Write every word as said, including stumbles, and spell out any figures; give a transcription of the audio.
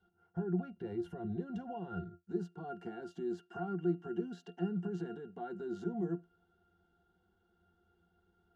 Heard weekdays from noon to one. This podcast is proudly produced and presented by the Zoomer